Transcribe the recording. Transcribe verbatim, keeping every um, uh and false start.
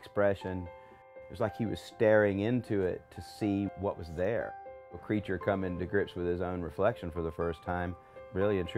expression. It was like he was staring into it to see what was there. A creature coming to grips with his own reflection for the first time really and truly